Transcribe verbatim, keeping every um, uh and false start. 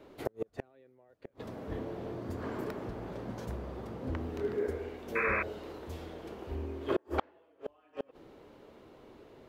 from the Italian market.